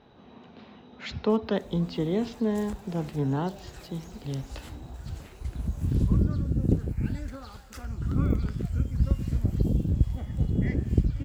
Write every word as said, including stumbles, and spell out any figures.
Что-то интересное до двенадцати лет.